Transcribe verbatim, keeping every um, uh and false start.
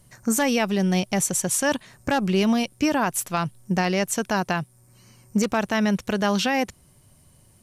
Заявленные СССР проблемы пиратства. Далее цитата. Департамент продолжает